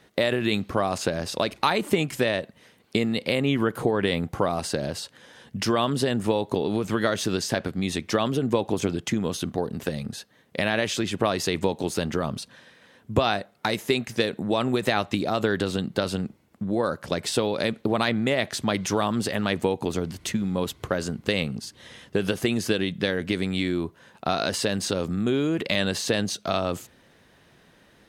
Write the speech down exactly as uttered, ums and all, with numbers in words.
editing process. Like, I think that in any recording process, drums and vocal, with regards to this type of music, drums and vocals are the two most important things. And I'd actually should probably say vocals then drums. But I think that one without the other doesn't doesn't work. Like, so I, when I mix, my drums and my vocals are the two most present things. They're the things that are, that are giving you uh, a sense of mood and a sense of